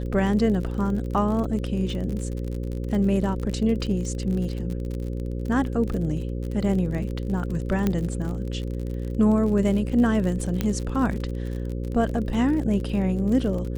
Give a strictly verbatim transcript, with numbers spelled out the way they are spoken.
helped Brandon upon all occasions, and made opportunities to meet him. Not openly, at any rate, not with Brandon's knowledge, nor with any connivance on his part, but apparently caring little